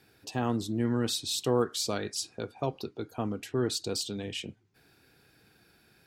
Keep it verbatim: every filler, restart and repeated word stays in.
The town's numerous historic sites have helped it become a tourist destination.